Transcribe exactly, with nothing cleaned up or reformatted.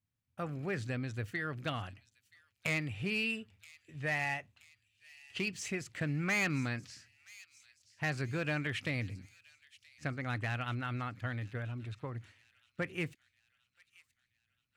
of wisdom is the fear of God. And he that keeps his commandments has a good understanding. Something like that. I'm, I'm not turning to it. I'm just quoting. But if